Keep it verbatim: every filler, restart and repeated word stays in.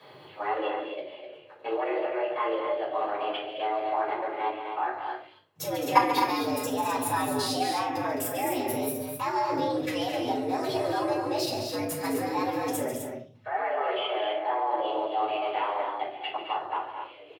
To encourage families to get outside and share outdoor experiences, L L Bean created the Million Moment Mission for its one hundredth anniversary.